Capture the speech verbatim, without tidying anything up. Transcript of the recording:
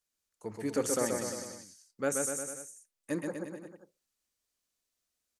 كمبيوتر ساينس. بس انت